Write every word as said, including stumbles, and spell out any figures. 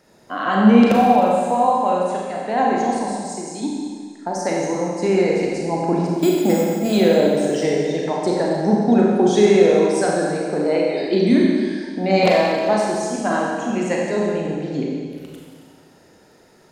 un élan euh, fort euh, sur Quimper, les gens s'en sont saisis, grâce à une volonté effectivement politique, mais aussi, euh, j'ai porté quand même beaucoup le projet euh, au sein de mes collègues euh, élus, mais euh, grâce aussi ben, à tous les acteurs de l'immobilier.